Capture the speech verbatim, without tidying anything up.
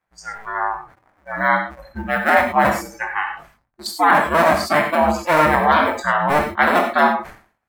And they're great places to have. As far as real estate goes in and around town, I looked up